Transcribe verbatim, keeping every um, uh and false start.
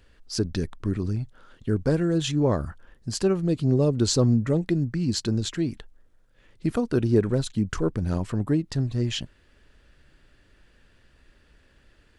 said Dick brutally. "You're better as you are, instead of making love to some drunken beast in the street." He felt that he had rescued Torpenhow from great temptation.